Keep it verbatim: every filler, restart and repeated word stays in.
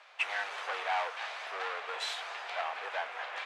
engineering played out for this um, event.